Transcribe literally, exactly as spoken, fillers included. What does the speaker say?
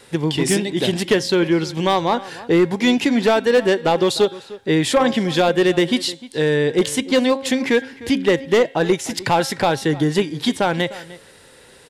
Bu, bugün Kesinlikle. ikinci kez söylüyoruz bunu ama e, bugünkü mücadelede, daha doğrusu e, şu anki mücadelede hiç e, eksik yanı yok. Çünkü Piglet'le Alexic karşı karşıya gelecek. iki tane